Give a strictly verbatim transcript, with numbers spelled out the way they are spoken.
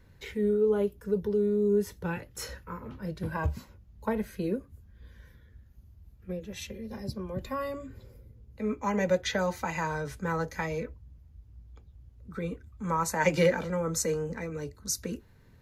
too like the blues, but um, I do have quite a few. Let me just show you guys one more time. And on my bookshelf, I have malachite, green, moss agate. I don't know what I'm saying. I'm like, speak.